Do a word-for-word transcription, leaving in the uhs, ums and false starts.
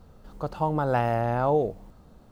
ก็ท่องมาแล้ว